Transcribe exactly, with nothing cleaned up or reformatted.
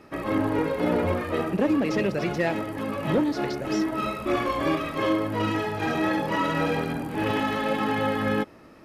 Ràdio Maricel us desitja bones festes.